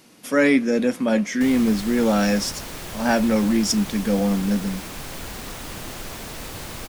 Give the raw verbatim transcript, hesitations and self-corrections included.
Afraid that if my dream is realized, I'll have no reason to go on living.